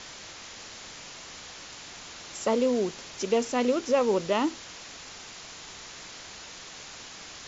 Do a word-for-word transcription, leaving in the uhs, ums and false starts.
салют тебя салют зовут да